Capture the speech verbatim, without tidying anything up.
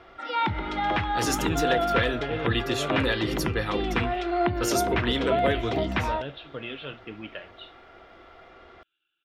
Es ist intellektuell und politisch unehrlich zu behaupten, dass das Problem beim Euro liegt.